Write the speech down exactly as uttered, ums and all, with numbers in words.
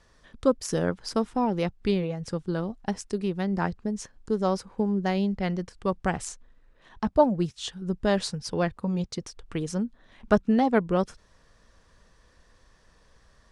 to observe so far the appearance of law as to give indictments to those whom they intended to oppress, upon which the persons were committed to prison, but never brought